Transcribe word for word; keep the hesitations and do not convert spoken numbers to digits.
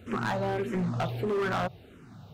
islands and a fluid